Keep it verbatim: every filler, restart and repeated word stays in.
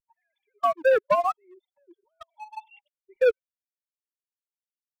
on their bodies as well. Because